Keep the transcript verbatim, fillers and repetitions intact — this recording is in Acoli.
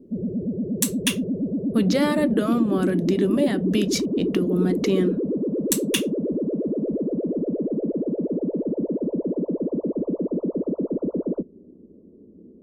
Ojara dong omoto odilo me abic i tuko matin.